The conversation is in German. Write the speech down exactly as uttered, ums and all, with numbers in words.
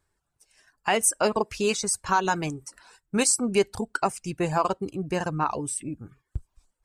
Als Europäisches Parlament müssen wir Druck auf die Behörden in Birma ausüben.